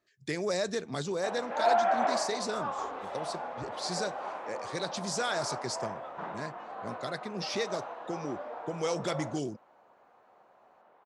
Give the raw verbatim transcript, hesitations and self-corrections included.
Tem o Éder, mas o Éder é um cara de trinta e seis anos. Então você precisa é, relativizar essa questão, né? É um cara que não chega como, como é o Gabigol.